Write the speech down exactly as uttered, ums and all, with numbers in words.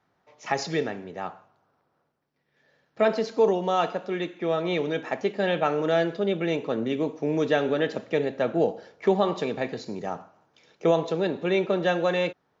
사십 일 만입니다. 프란치스코 로마 가톨릭 교황이 오늘 바티칸을 방문한 토니 블링컨 미국 국무장관을 접견했다고 교황청이 밝혔습니다. 교황청은 블링컨 장관의